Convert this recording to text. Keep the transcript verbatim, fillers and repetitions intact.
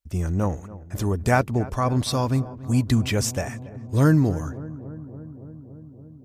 the unknown. And through adaptable problem solving, we do just that. Learn more